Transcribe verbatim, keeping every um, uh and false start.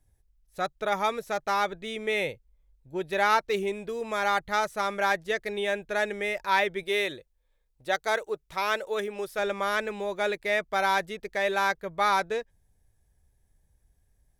सत्रहम शताब्दीमे, गुजरात हिन्दू मराठा साम्राज्यक नियन्त्रणमे आबि गेल, जकर उत्थान ओहि मुसलमान मोगलकेँ पराजित कयलाक बाद।